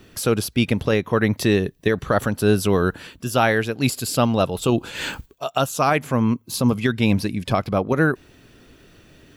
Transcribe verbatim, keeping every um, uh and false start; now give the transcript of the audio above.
so to speak, and play according to their preferences or desires, at least to some level. So aside from some of your games that you've talked about, what are